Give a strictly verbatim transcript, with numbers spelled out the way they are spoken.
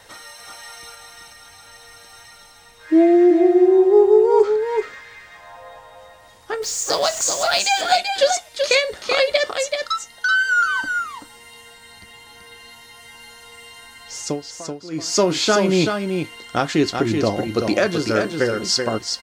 I'm so excited! I just, just can't hide it! Hide it. So sparkly, so shiny. So shiny. Actually, it's pretty Actually, dull, it's pretty but dull, the edges but the are edges very sparkly.